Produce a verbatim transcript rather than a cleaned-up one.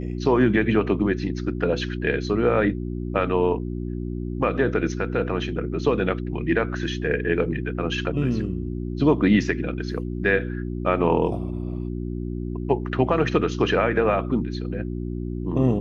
そういう劇場を特別に作ったらしくて、それはあの、まあ、データで使ったら楽しいんだけど、そうでなくてもリラックスして映画見れて楽しかったですよ。うん、すごくいい席なんですよ。で、あの他の人と少し間が空くんですよね。うんうん